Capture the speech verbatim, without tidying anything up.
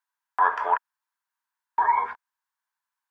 Report removed.